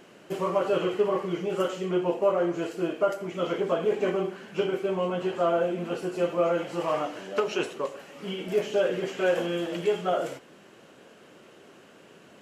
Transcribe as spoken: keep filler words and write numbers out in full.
Informacja, że w tym roku już nie zaczniemy, bo pora już jest tak późna, że chyba nie chciałbym, żeby w tym momencie ta inwestycja była realizowana. To wszystko. I jeszcze, jeszcze jedna...